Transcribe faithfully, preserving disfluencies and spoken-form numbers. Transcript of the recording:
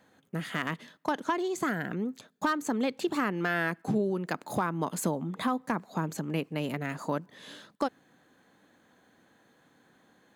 นะคะกฎข้อที่สามความสำเร็จที่ผ่านมาคูณกับความเหมาะสมเท่ากับความสำเร็จในอนาคตกฎ